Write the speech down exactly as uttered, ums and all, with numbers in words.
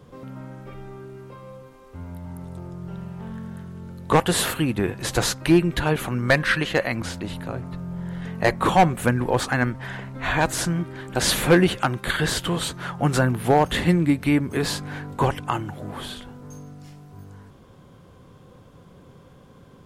Gottes Friede ist das Gegenteil von menschlicher Ängstlichkeit. Er kommt, wenn du aus einem Herzen, das völlig an Christus und sein Wort hingegeben ist, Gott anrufst.